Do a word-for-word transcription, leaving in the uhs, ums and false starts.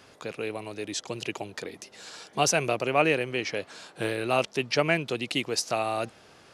che arrivano dei riscontri concreti, ma sembra prevalere invece eh, l'atteggiamento di chi questa